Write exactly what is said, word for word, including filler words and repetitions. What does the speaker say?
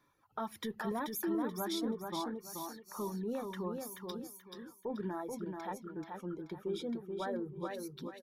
After collapsing the Russian efforts, Poniatowski organized an attack group from the Division of Volynsky